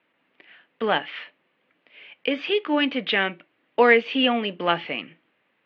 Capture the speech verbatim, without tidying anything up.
Bluff. Is he going to jump, or is he only bluffing?